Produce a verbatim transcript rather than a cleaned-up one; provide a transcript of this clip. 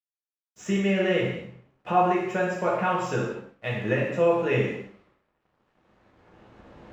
Simei Lane, Public Transport Council and Lentor Plain.